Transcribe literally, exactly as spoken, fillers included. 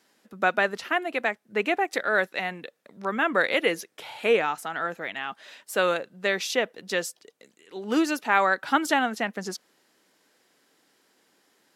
But by the time they get back, they get back to Earth, and remember, it is chaos on Earth right now. So their ship just loses power, comes down on the San Francisco